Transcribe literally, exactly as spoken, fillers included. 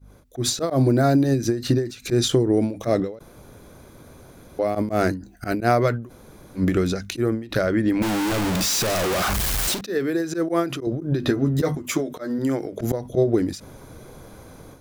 Ku ssaawa munaana ez'ekiro ekikeese olw'omukaaga w'amaanyi anaabadde okufumbiro za kilomita abiri mu nnya buli ssaawa. Kiteeberezebwa nti obudde tebujja kukyuka nnyo okuva ku obwo emisana